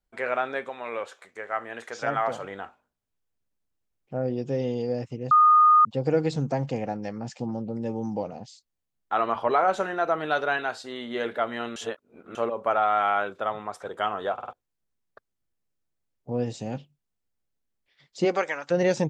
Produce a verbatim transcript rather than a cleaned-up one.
tanque grande como los que, que camiones que traen la Exacto. gasolina. Claro, yo te iba a decir eso. Yo creo que es un tanque grande, más que un montón de bombonas. A lo mejor la gasolina también la traen así y el camión se- solo para el tramo más cercano ya. Puede ser. Sí, porque no tendría sentido